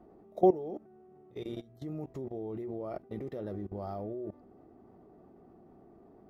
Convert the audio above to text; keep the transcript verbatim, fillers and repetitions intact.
kolo egimutuboolebwa ne lutalabibwawo.